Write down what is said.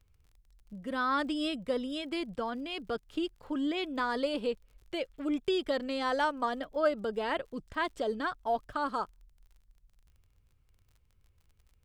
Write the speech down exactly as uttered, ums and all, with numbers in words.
ग्रांऽ दियें ग'लियें दे दौनें बक्खी खु'ल्ले नाले हे ते उल्टी करने आह्‌ला मन होए बगैर उत्थै चलना औखा हा।